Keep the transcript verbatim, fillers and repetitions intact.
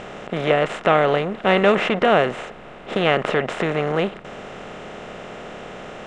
"Yes, darling, I know she does," he answered soothingly.